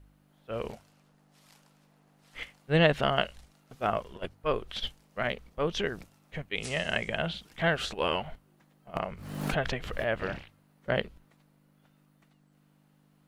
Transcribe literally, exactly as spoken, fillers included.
So then I thought about like boats, right? Boats are convenient, I guess. Kind of slow. Um, kind of take forever, right?